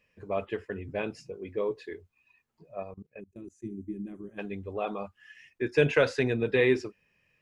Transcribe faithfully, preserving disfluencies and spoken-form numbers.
about different events that we go to. Um, and it does seem to be a never-ending dilemma. It's interesting, in the days of